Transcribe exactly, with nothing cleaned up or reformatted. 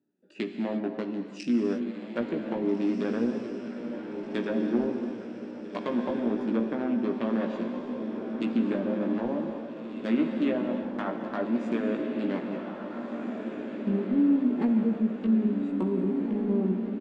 که اتمام بکنید چیه و چه فایده‌ای داره که در ظهر فقط میخوام موضوعاتمون دوتا نشه، یکی ضرر مال و یکی هم حدیث اینا.